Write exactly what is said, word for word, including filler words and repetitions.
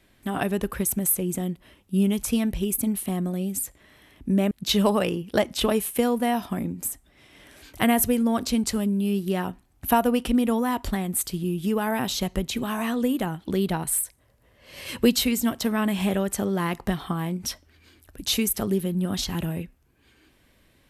Now, over the Christmas season, unity and peace in families, mem- joy, let joy fill their homes. And as we launch into a new year, Father, we commit all our plans to you. You are our shepherd. You are our leader. Lead us. We choose not to run ahead or to lag behind. We choose to live in your shadow.